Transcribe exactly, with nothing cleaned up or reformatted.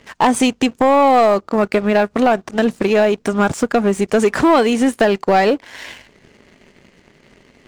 Así tipo como que mirar por la ventana el frío y tomar su cafecito, así como dices tal cual.